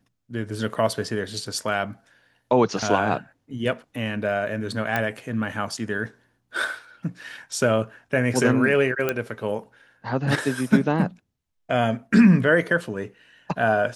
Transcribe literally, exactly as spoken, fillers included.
There's no crawl space either. It's just a slab. Oh, it's a slab. Uh, yep. And uh, and there's no attic in my house either. So that makes well, it then, really, really difficult. How the heck did you do that? Um, very carefully. Uh,